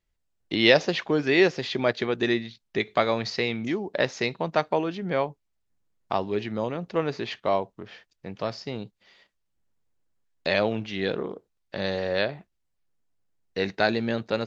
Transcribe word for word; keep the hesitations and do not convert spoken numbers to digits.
E essas coisas aí, essa estimativa dele de ter que pagar uns cem mil, é sem contar com a lua de mel. A lua de mel não entrou nesses cálculos. Então, assim, é um dinheiro. É. Ele tá alimentando